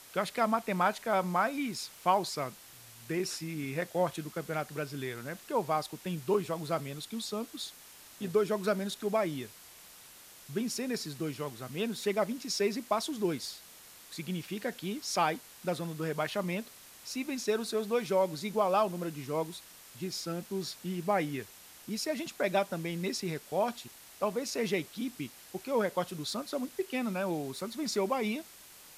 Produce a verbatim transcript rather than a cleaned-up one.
que eu acho que é a matemática mais falsa desse recorte do Campeonato Brasileiro, né? Porque o Vasco tem dois jogos a menos que o Santos e dois jogos a menos que o Bahia. Vencendo esses dois jogos a menos, chega a vinte e seis e passa os dois. Significa que sai da zona do rebaixamento se vencer os seus dois jogos, igualar o número de jogos de Santos e Bahia. E se a gente pegar também nesse recorte, talvez seja a equipe, porque o recorte do Santos é muito pequeno, né? O Santos venceu o Bahia,